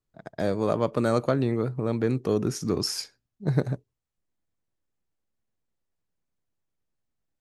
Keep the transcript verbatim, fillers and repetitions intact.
É, eu vou lavar a panela com a língua, lambendo todo esse doce.